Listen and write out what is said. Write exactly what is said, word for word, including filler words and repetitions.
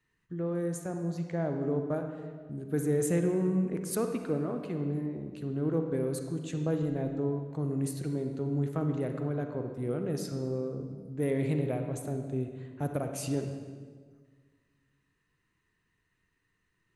Lo de esta música a Europa, pues debe ser un exótico, ¿no? Que un, eh, que un europeo escuche un vallenato con un instrumento muy familiar como el acordeón, eso debe generar bastante atracción.